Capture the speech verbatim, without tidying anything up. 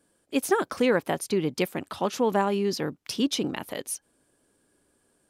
It's not clear if that's due to different cultural values or teaching methods.